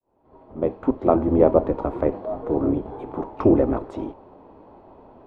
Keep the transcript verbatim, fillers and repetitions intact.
Mais toute la lumière doit être faite pour lui et pour tous les martyrs.